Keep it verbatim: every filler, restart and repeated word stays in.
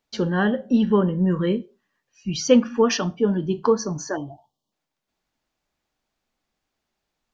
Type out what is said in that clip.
Yvonne Murray fut cinq fois championne d'Écosse en salle.